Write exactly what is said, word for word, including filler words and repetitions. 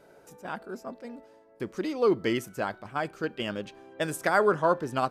attack or something. So pretty low base attack, but high crit damage. And the Skyward Harp is not